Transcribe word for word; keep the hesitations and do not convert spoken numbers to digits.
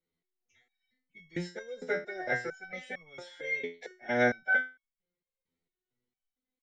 He discovers that the assassination was faked and that